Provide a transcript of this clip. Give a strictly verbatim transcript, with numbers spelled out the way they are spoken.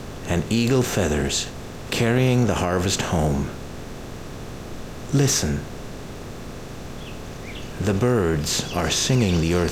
and eagle feathers carrying the harvest home. Listen. The birds are singing the earth